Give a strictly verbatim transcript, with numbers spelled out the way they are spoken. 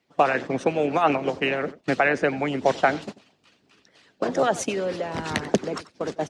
para el consumo humano, lo que me parece muy importante. ¿Cuánto ha sido la, la exportación